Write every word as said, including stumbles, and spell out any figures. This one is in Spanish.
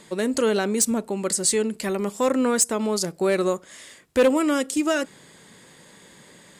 o dentro de la misma conversación que a lo mejor no estamos de acuerdo. Pero bueno, aquí va.